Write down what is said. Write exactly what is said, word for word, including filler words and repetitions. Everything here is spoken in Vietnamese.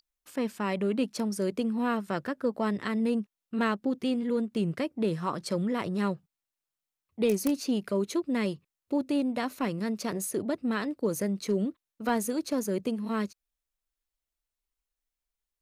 phe phái đối địch trong giới tinh hoa và các cơ quan an ninh, mà Putin luôn tìm cách để họ chống lại nhau. Để duy trì cấu trúc này, Putin đã phải ngăn chặn sự bất mãn của dân chúng và giữ cho giới tinh hoa